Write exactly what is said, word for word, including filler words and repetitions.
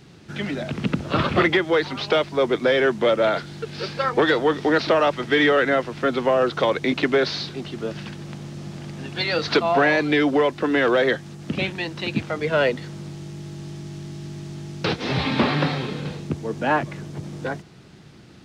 Give me that. I'm going to give away some stuff a little bit later, but uh, we're going we're, we're going to start off a video right now for friends of ours called Incubus. Incubus. And the video is it's called... It's a brand new world premiere right here. Cavemen Take It From Behind. We're back. Back.